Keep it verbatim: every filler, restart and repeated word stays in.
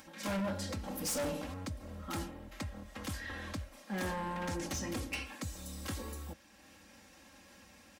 Sorry, what? Obviously. Hi. Um, sync.